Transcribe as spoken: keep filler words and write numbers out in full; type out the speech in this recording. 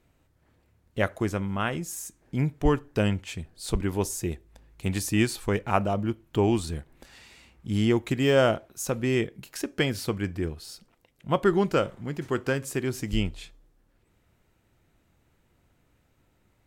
é a coisa mais importante sobre você. Quem disse isso foi A W Tozer. E eu queria saber o que você pensa sobre Deus. Uma pergunta muito importante seria o seguinte: